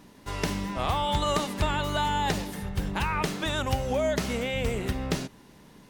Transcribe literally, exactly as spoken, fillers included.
All of my life I've been working